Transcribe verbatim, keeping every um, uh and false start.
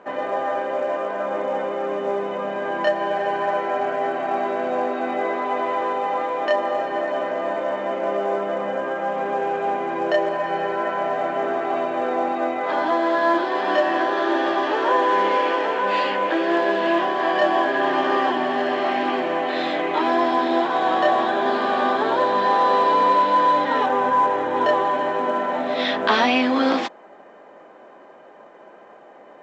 I will